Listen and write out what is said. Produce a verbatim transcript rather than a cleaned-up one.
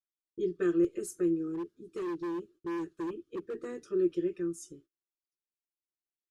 Il parlait espagnol, italien, latin et peut-être le grec ancien.